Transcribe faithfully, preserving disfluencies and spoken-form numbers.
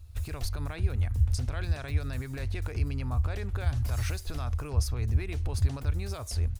В Кировском районе Центральная районная библиотека имени Макаренко торжественно открыла свои двери после модернизации.